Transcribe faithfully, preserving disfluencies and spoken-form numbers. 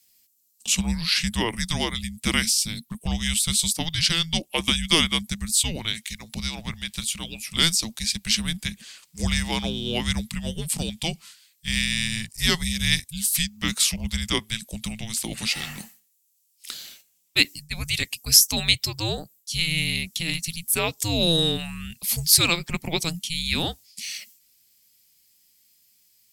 sono riuscito a ritrovare l'interesse per quello che io stesso stavo dicendo, ad aiutare tante persone che non potevano permettersi una consulenza o che semplicemente volevano avere un primo confronto e, e avere il feedback sull'utilità del contenuto che stavo facendo. Beh, devo dire che questo metodo che, che hai utilizzato funziona, perché l'ho provato anche io.